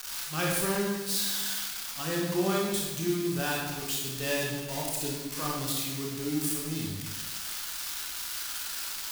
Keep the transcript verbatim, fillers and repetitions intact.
My friends, I am going to do that which the dead often promised you would do for me.